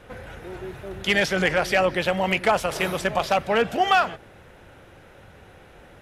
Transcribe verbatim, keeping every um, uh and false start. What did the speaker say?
¿Quién es el desgraciado que llamó a mi casa haciéndose pasar por el Puma?